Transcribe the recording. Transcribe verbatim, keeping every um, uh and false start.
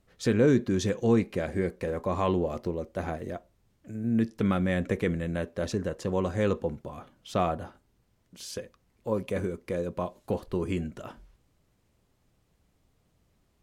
se löytyy se oikea hyökkääjä, joka haluaa tulla tähän. Ja nyt tämä meidän tekeminen näyttää siltä, että se voi olla helpompaa saada se oikea hyökkääjä jopa kohtuu hintaa.